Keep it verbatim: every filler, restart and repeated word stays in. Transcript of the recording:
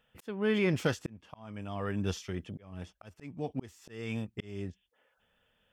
It's a really interesting time in our industry, to be honest. I think what we're seeing is